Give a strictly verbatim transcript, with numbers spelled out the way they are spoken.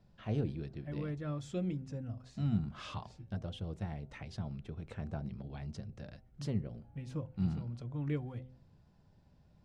还有一位对不对？还有一位叫孙明珍老师。嗯，好，那到时候在台上我们就会看到你们完整的阵容。嗯、没错，嗯，我们总共六位。